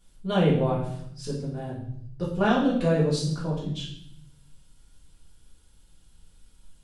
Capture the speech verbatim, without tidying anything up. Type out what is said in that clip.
"Nay, wife," said the man, "the flounder gave us the cottage."